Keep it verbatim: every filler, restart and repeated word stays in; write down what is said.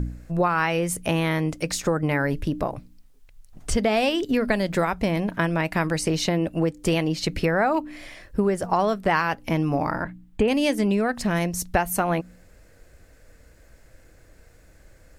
wise, and extraordinary people. Today, you're going to drop in on my conversation with Dani Shapiro, who is all of that and more. Dani is a New York Times bestselling